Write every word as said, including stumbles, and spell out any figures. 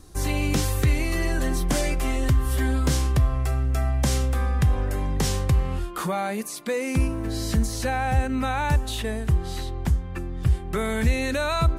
Quiet space inside my chest, burning up